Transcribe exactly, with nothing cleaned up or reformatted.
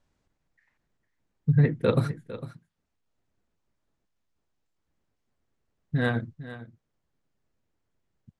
এই তো। এই তো। হ্যাঁ। হ্যাঁ।